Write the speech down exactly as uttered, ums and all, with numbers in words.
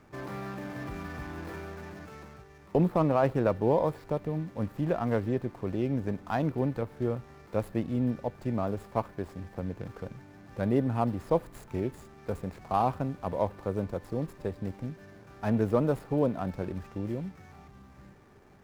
Umfangreiche Laborausstattung und viele engagierte Kollegen sind ein Grund dafür, dass wir ihnen optimales Fachwissen vermitteln können. Daneben haben die Soft Skills, das sind Sprachen, aber auch Präsentationstechniken, einen besonders hohen Anteil im Studium.